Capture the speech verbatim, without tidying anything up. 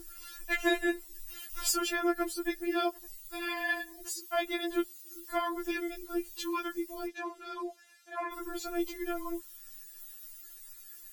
So Chandler comes to pick me up, and I get into the car with him and like two other people I don't know, and one other person I do know.